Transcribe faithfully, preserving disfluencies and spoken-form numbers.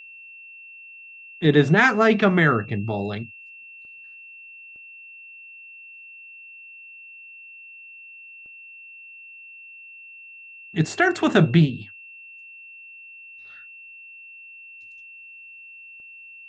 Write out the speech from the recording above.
It is not like American bowling. It starts with a B.